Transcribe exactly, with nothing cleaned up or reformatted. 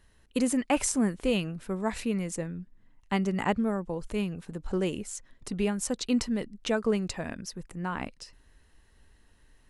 It is an excellent thing for ruffianism and an admirable thing for the police to be on such intimate juggling terms with the night.